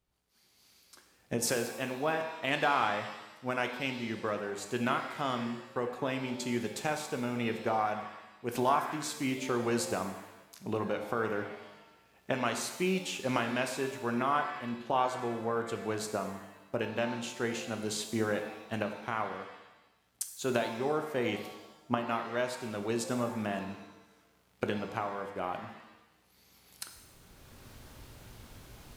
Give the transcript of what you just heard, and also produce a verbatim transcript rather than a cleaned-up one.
It says, and when, and I, when I came to you, brothers, did not come proclaiming to you the testimony of God with lofty speech or wisdom, a little bit further. And my speech and my message were not in plausible words of wisdom, but in demonstration of the Spirit and of power, so that your faith might not rest in the wisdom of men, but in the power of God.